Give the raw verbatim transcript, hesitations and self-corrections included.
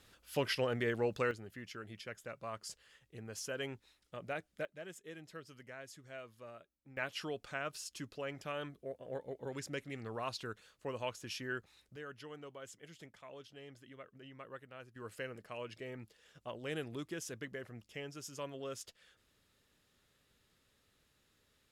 functional N B A role players in the future, and he checks that box in the setting. Uh, that, that that is it in terms of the guys who have uh, natural paths to playing time, or, or or at least making even the roster for the Hawks this year. They are joined though by some interesting college names that you might that you might recognize if you were a fan of the college game. Uh, Landon Lucas, a big man from Kansas, is on the list.